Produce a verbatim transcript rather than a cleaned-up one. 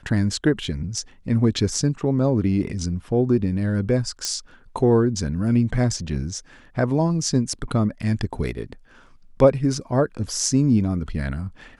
transcriptions, in which a central melody is enfolded in arabesques, chords, and running passages, have long since become antiquated. But his art of singing on the piano